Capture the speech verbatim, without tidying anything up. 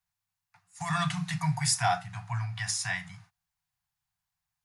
Furono tutti conquistati dopo lunghi assedi.